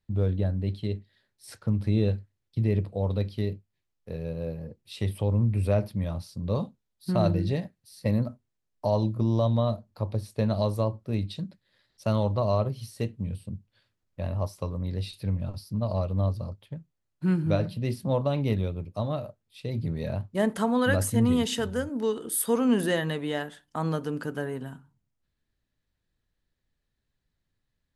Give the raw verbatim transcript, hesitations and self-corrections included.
bölgendeki sıkıntıyı giderip oradaki e, şey sorunu düzeltmiyor aslında o. Hmm. Sadece senin algılama kapasiteni azalttığı için sen orada ağrı hissetmiyorsun. Yani hastalığını iyileştirmiyor aslında, ağrını azaltıyor. Hı hı. Belki de ismi oradan geliyordur ama şey gibi ya, Yani tam olarak senin Latince ismi. yaşadığın bu sorun üzerine bir yer anladığım kadarıyla.